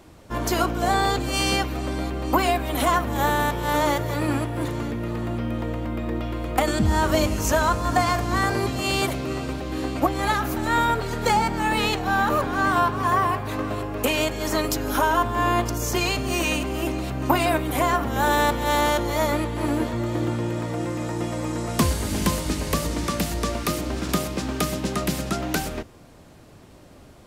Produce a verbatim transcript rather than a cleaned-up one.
To believe we're in heaven, and love is all that I need. When I found you there in your heart, it isn't too hard to see we're in heaven.